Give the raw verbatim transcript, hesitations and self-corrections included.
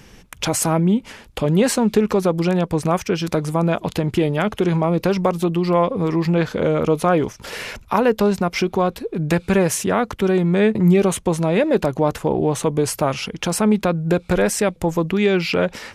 czasami to nie są tylko zaburzenia poznawcze, czy tak zwane otępienia, których mamy też bardzo dużo różnych rodzajów, ale to jest na przykład depresja, której my nie rozpoznajemy tak łatwo u osoby starszej. Czasami ta depresja powoduje, że